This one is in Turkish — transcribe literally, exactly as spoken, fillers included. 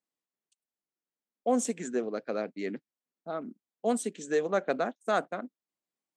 on sekiz level'a kadar diyelim. Tamam. on sekiz level'a kadar zaten